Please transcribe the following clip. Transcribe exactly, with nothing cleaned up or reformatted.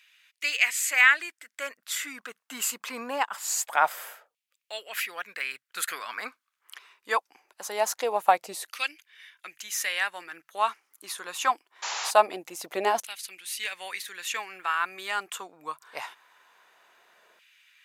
Det er særligt den type disciplinær straf. Over fjorten dage, du skriver om, ikke? Jo, altså jeg skriver faktisk kun om de sager, hvor man bruger isolation som en disciplinær straf, som du siger, hvor isolationen varer mere end to uger. Ja.